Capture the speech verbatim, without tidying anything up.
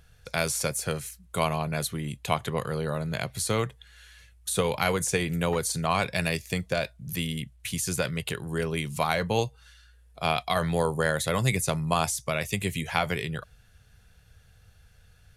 as sets have gone on, as we talked about earlier on in the episode. So I would say no, it's not. And I think that the pieces that make it really viable uh, are more rare. So I don't think it's a must, but I think if you have it in your